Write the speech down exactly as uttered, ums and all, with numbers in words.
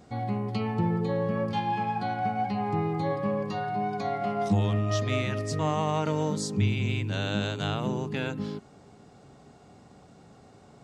Kommst mir zwar aus meinen Augen,